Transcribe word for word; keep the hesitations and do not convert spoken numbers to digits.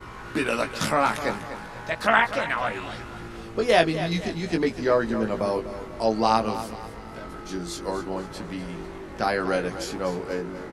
bit of the Kraken. The Kraken oil. But yeah, I mean, you can you can make the argument about a lot of beverages are going to be diuretics, you know, and